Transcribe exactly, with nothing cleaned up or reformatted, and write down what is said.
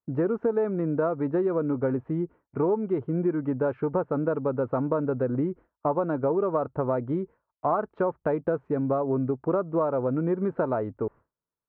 ಜೆರುಸಲೇಮ್ನಿಂದ ವಿಜಯವನ್ನು ಗಳಿಸಿ ರೋಮ್ಗೆ ಹಿಂದಿರುಗಿದ ಶುಭ ಸಂದರ್ಭದ ಸಂಬಂಧದಲ್ಲಿ ಅವನ ಗೌರವಾರ್ಥವಾಗಿ ಆರ್ಚ್ ಆಫ್ ಟೈಟಸ್ ಎಂಬ ಒಂದು ಪುರದ್ವಾರವನ್ನು ನಿರ್ಮಿಸಲಾಯಿತು.